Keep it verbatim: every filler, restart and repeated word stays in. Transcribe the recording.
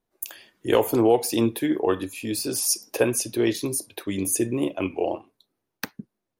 He often walks into or diffuses tense situations between Sidney and Vaughn.